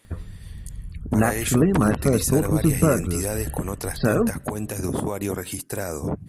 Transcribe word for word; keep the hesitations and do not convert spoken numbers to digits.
Para ello puede utilizar varias identidades con otras tantas cuentas de usuario registrado.